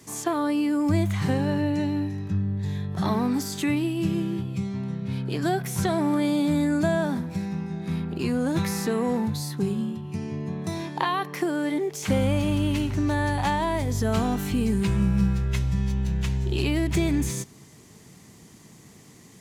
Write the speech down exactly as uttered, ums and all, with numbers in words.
Saw you with her on the street. You look so in love, you look so sweet. I couldn't take my eyes off you. You didn't